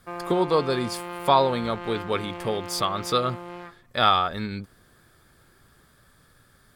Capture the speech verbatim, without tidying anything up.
It's cool, though, that he's following up with what he told Sansa. Uh, and